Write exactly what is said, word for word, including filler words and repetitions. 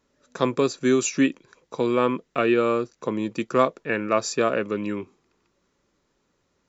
Compassvale Street Kolam Ayer Community Club and Lasia Avenue